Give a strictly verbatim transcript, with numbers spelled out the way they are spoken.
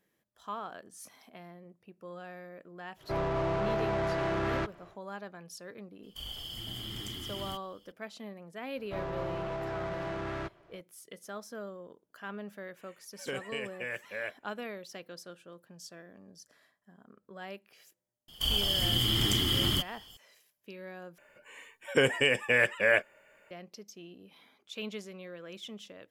pause and people are left needing to live with a whole lot of uncertainty. So while depression and anxiety are really common, it's it's also common for folks to struggle with other psychosocial concerns, um, like fear of death, fear of identity, changes in your relationship,